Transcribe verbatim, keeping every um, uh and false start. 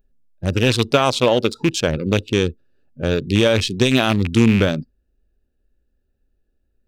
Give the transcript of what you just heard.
Het resultaat zal altijd goed zijn, omdat je uh, de juiste dingen aan het doen bent.